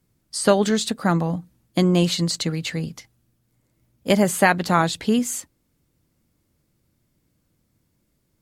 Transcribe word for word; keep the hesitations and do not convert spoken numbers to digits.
soldiers to crumble, and nations to retreat. It has sabotaged peace,